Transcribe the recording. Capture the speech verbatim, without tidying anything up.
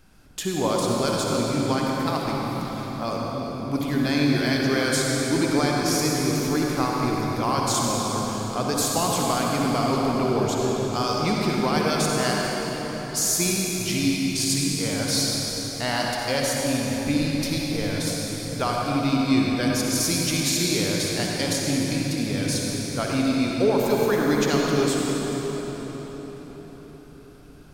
to us and let us know you'd like a copy. Uh, with your name, your address, we'll be glad to send you a free copy of The God Smuggler uh, that's sponsored by and given by Open Doors. Uh, you can write us at c g c s at s e b t s dot e d u. That's c g c s at s e b t s dot e d u. Or feel free to reach out to us